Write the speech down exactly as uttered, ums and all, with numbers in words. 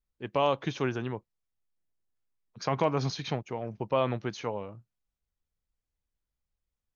et pas que sur les animaux. Donc c'est encore de la science-fiction, tu vois. On peut pas non plus être sûr. euh.